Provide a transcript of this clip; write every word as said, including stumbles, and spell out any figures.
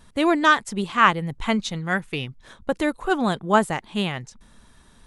They were not to be had in the pension Murphy, but their equivalent was at hand.